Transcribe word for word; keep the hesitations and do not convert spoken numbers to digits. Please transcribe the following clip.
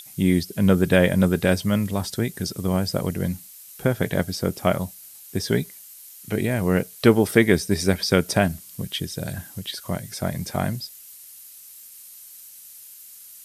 used Another Day, Another Desmond last week, because otherwise that would have been perfect episode title this week. But yeah, we're at double figures. This is episode ten, which is uh, which is quite exciting times.